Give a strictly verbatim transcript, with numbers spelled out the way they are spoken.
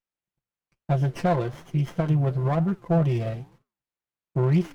As a cellist, he studied with Robert Cordier, Maurice